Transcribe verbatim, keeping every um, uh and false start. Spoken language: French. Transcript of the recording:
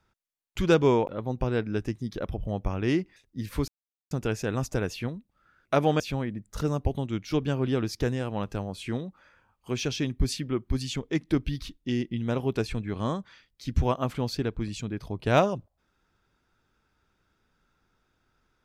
Tout d'abord, avant de parler de la technique à proprement parler, il faut s'intéresser à l'installation. Avant même, il est très important de toujours bien relire le scanner avant l'intervention, rechercher une possible position ectopique et une malrotation du rein qui pourra influencer la position des trocars.